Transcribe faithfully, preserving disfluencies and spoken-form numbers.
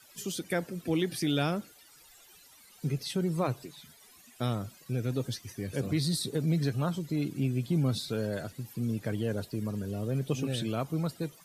σε κάπου πολύ ψηλά. Γιατί είσαι ορειβάτης. Α, ναι, δεν το είχα σκεφτεί αυτό. Επίσης, μην ξεχνάς ότι η δική μας ε, αυτή τη στιγμή η καριέρα στη Μαρμελάδα είναι τόσο ναι. ψηλά που είμαστε